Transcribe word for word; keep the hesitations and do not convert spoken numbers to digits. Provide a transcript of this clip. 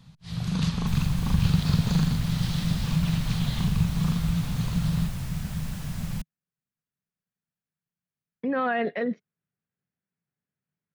No, el, el